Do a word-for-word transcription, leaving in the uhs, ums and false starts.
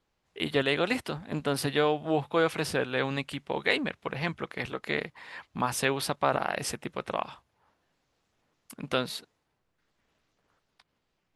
Y yo le digo, listo. Entonces yo busco de ofrecerle un equipo gamer, por ejemplo, que es lo que más se usa para ese tipo de trabajo. Entonces,